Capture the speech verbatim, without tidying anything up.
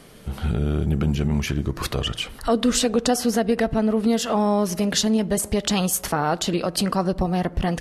nie będziemy musieli go powtarzać. Od dłuższego czasu zabiega Pan również o zwiększenie bezpieczeństwa, czyli odcinkowy pomiar prędkości.